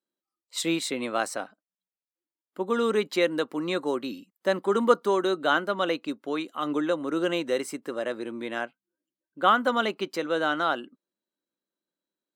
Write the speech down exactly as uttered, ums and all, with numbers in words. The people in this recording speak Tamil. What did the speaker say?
ஸ்ரீ ஸ்ரீனிவாசா. புகழூரைச் சேர்ந்த புண்ணியகோடி தன் குடும்பத்தோடு காந்தமலைக்கு போய் அங்குள்ள முருகனை தரிசித்து வர விரும்பினார். காந்தமலைக்குச் செல்வதானால்